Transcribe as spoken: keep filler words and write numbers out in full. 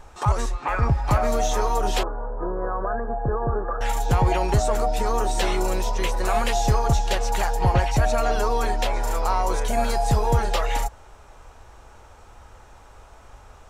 I be, I be, I be with shooters. Now we don't diss on computers. See you in the streets, then I'm gonna shoot you. Catch a clap, mom like church, hallelujah. I always keep me a tool.